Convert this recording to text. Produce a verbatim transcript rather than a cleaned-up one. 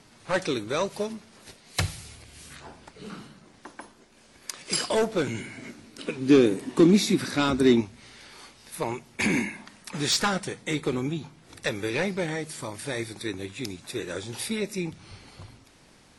Hartelijk welkom. Ik open de commissievergadering van de Staten Economie en Bereikbaarheid van vijfentwintig juni tweeduizend veertien